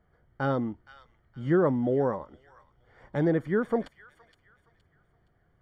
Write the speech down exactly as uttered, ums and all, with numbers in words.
um, you're a moron. And then if you're from